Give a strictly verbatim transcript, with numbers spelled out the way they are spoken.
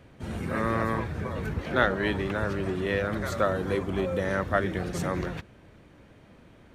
Um, not really, not really yet. I'm gonna start labeling it down probably during the summer.